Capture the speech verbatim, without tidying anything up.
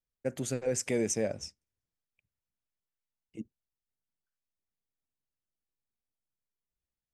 Ya tú sabes qué deseas. Y